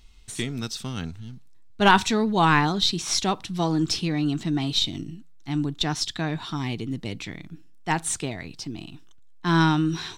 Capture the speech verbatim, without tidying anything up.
game, that's fine. Yep. But after a while, she stopped volunteering information and would just go hide in the bedroom. That's scary to me. Um,